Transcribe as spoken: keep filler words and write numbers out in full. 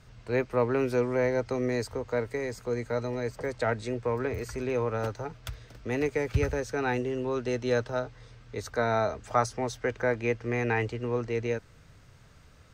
तो ये प्रॉब्लम ज़रूर आएगा, तो मैं इसको करके इसको दिखा दूंगा। इसका चार्जिंग प्रॉब्लम इसीलिए हो रहा था। मैंने क्या किया था, इसका नाइनटीन वोल्ट दे दिया था, इसका फास्ट मॉस्फेट का गेट में नाइनटीन वोल्ट दे दिया।